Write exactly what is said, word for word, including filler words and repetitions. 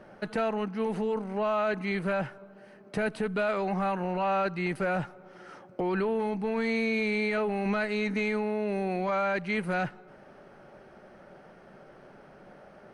ترجف الراجفة تتبعها الرادفة قلوب يومئذ واجفة